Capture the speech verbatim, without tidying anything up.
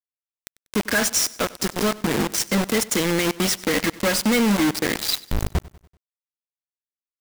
The costs of development and testing may be spread across many users.